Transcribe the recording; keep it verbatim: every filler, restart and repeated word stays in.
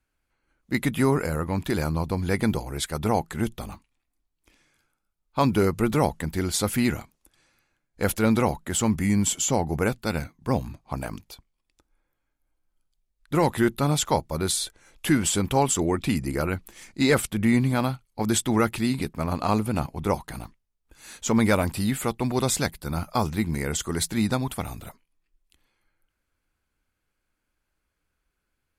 vilket gör Aragorn till en av de legendariska drakryttarna. Han döper draken till Saphira, efter en drake som byns sagoberättare Brom har nämnt. Drakryttarna skapades tusentals år tidigare i efterdyningarna av det stora kriget mellan alverna och drakarna, som en garanti för att de båda släkterna aldrig mer skulle strida mot varandra.